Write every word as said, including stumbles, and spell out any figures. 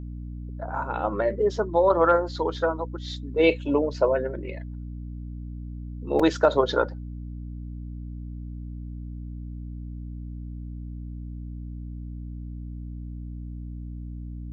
हाँ, मैं भी सब बोर हो रहा था, सोच रहा था कुछ देख लूं, समझ में नहीं आया। मूवीज का सोच रहा था।